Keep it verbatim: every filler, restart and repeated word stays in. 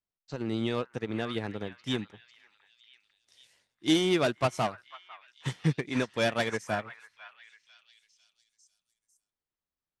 O sea, el niño termina viajando en el tiempo y va al pasado y no puede regresar.